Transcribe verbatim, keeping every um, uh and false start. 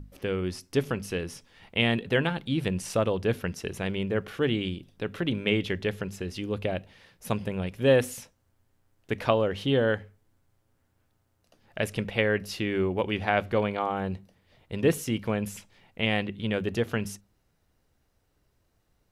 those differences. And they're not even subtle differences. I mean, they're pretty, they're pretty major differences. You look at something like this, the color here, as compared to what we have going on in this sequence, and you know the difference